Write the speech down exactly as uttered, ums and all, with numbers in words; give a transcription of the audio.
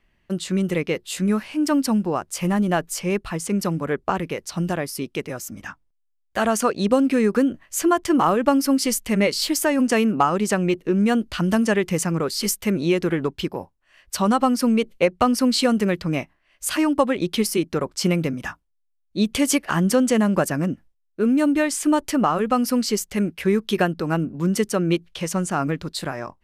주민들에게 중요 행정정보와 재난이나 재해 발생 정보를 빠르게 전달할 수 있게 되었습니다. 따라서 이번 교육은 스마트 마을 방송 시스템의 실사용자인 마을이장 및 읍면 담당자를 대상으로 시스템 이해도를 높이고 전화방송 및 앱방송 시연 등을 통해 사용법을 익힐 수 있도록 진행됩니다. 이태직 안전재난과장은 읍면별 스마트 마을 방송 시스템 교육 기간 동안 문제점 및 개선 사항을 도출하여